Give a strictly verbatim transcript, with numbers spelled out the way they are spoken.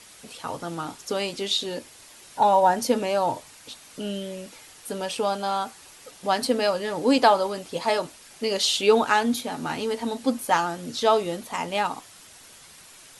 调的嘛，所以就是哦完全没有，嗯，怎么说呢，完全没有那种味道的问题，还有那个食用安全嘛，因为他们不脏，你知道原材料。